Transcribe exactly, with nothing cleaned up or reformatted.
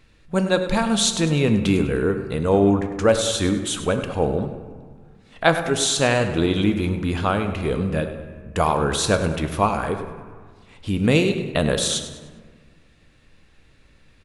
When the Palestinian dealer in old dress suits went home, after sadly leaving behind him that one dollar seventy-five, he made an astonishing